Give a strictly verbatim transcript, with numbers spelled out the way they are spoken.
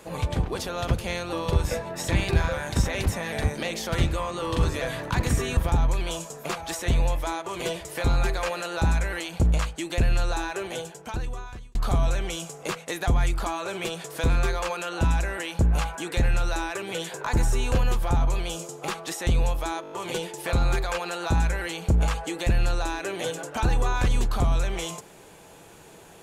With your love I can't lose. Say nine, say ten, make sure you gon' lose, yeah. I can see you vibe with me, just say you won't vibe with me. Feeling like I won a lottery, you getting a lot of me. Probably why you calling me, is that why you calling me? Feeling like I won a lottery, you getting a lot of me. I can see you wanna vibe with me, just say you won't vibe with me. Feeling like I won a lottery, you getting a lot of me. Probably why you calling me.